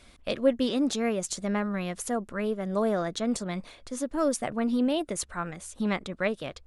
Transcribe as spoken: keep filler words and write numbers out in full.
It would be injurious to the memory of so brave and loyal a gentleman to suppose that when he made this promise he meant to break it.